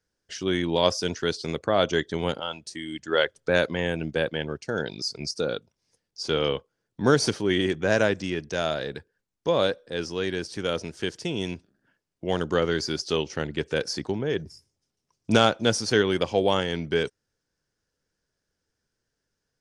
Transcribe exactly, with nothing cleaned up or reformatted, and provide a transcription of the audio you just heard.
actually lost interest in the project and went on to direct Batman and Batman Returns instead. So mercifully, that idea died. But as late as two thousand fifteen, Warner Brothers is still trying to get that sequel made. Not necessarily the Hawaiian bit.